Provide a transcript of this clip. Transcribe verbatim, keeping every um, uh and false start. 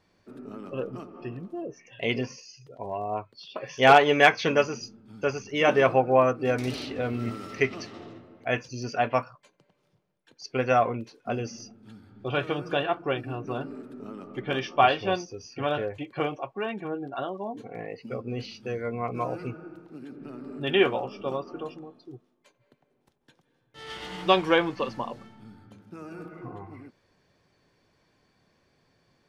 Ey, das... Oh. Scheiße. Ja, ihr merkt schon, das ist, das ist eher der Horror, der mich ähm, kriegt, als dieses einfach Splatter und alles. Wahrscheinlich können wir uns gar nicht upgraden, kann das sein? Wir können nicht speichern. Das, können, wir okay. das, können wir uns upgraden? Können wir in den anderen Raum? Nee, ich glaube nicht, der Gang war immer offen. Nee, nee, aber auch, da war es wieder auch schon mal zu. Dann graden wir uns doch erstmal ab.